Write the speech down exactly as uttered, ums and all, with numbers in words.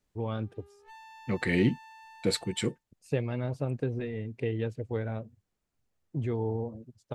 o antes, Ok, te escucho. semanas antes de que ella se fuera, yo